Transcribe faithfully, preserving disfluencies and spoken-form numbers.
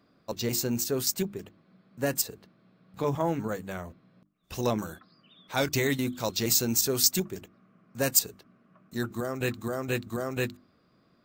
Jason's so stupid. That's it. Go home right now. Plumber. How dare you call Jason so stupid? That's it. You're grounded, grounded, grounded.